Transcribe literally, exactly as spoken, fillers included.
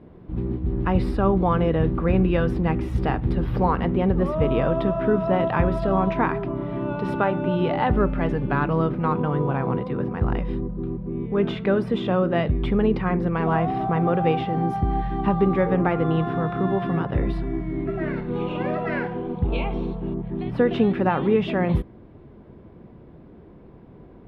I so wanted a grandiose next step to flaunt at the end of this video to prove that I was still on track, despite the ever-present battle of not knowing what I want to do with my life. Which goes to show that too many times in my life, my motivations have been driven by the need for approval from others. Yes. Searching for that reassurance